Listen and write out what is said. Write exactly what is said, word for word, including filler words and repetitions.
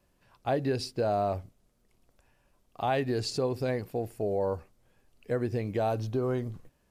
I just, uh, I just so thankful for everything God's doing.